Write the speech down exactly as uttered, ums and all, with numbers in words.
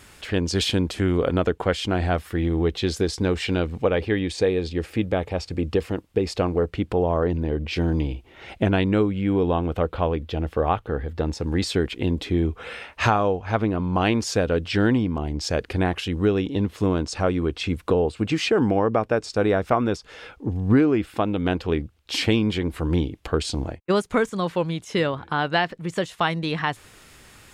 transition to another question I have for you, which is this notion of what I hear you say is your feedback has to be different based on where people are in their journey. And I know you, along with our colleague Jennifer Acker, have done some research into how having a mindset, a journey mindset, can actually really influence how you achieve goals. Would you share more about that study? I found this really fundamentally changing for me personally. It was personal for me too. Uh, that research finding has